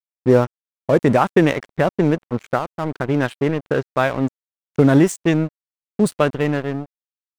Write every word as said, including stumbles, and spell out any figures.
wir heute dafür eine Expertin mit am Start haben. Carina Stenitzer ist bei uns, Journalistin, Fußballtrainerin,